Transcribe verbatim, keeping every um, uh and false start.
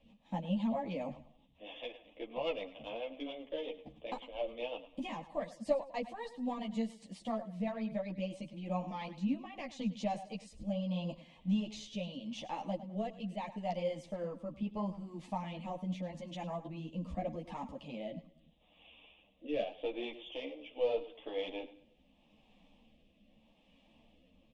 Honey, how are you? Good morning. I'm doing great. Thanks uh, for having me on. Yeah, of course. So I first want to just start very, very basic, if you don't mind. Do you mind actually just explaining the exchange, uh, like what exactly that is for, for people who find health insurance in general to be incredibly complicated? Yeah, so the exchange was created